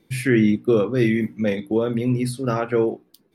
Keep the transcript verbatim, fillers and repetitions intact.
是一个位于美国明尼苏达州